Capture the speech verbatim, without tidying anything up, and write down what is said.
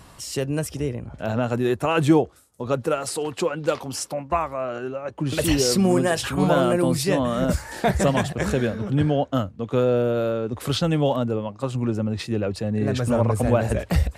الشيء الناس كي دايرين هنا غادي يتراجعوا وغادي تصوتوا عندكم ستوندار كل شيء ما تحشموناش حمرنا الوجه سا مارش با تري بيان دونك نيميرو واحد دونك دونك فرشنا نيميرو واحد دابا ما نقدرش نقولوا زعما داكشي ديال عاوتاني شنو الرقم واحد